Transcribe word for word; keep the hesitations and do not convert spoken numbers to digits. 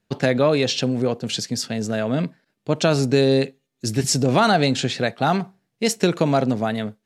Do tego jeszcze mówię o tym wszystkim swoim znajomym, podczas gdy zdecydowana większość reklam jest tylko marnowaniem